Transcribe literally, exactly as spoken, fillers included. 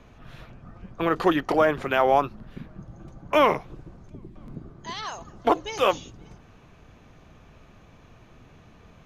I'm gonna call you Glenn from now on. Ugh! Ow! What the?